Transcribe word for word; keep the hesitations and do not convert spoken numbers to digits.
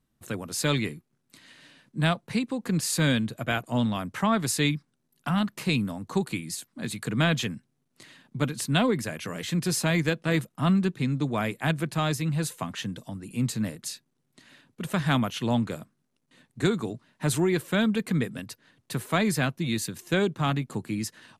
if they want to sell you. Now, people concerned about online privacy aren't keen on cookies, as you could imagine. But it's no exaggeration to say that they've underpinned the way advertising has functioned on the internet. But for how much longer? Google has reaffirmed a commitment to phase out the use of third-party cookies